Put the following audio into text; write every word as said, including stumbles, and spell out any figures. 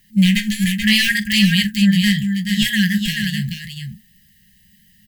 நெடுந்தூர பிரயாணத்தை மேற்கொள்ளுதல் இயலாத காரியம்.